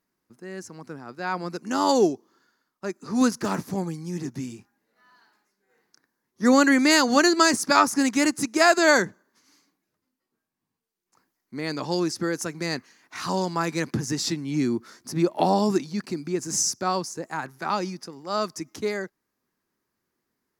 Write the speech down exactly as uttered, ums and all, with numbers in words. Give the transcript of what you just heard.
this, I want them to have that, I want them. No! Like, who is God forming you to be? You're wondering, man, when is my spouse going to get it together? Man, the Holy Spirit's like, man, how am I going to position you to be all that you can be as a spouse, to add value, to love, to care?